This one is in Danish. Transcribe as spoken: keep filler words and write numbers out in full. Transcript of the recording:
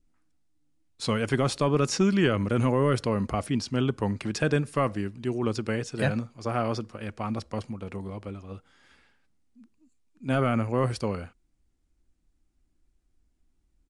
Så jeg fik også stoppet dig tidligere med den her røverhistorie med Paraffin Smeltepunkt. Kan vi tage den, før vi lige ruller tilbage til det ja. andet? Og så har jeg også et par, et par andre spørgsmål, der er dukket op allerede. Nærværende røverhistorie.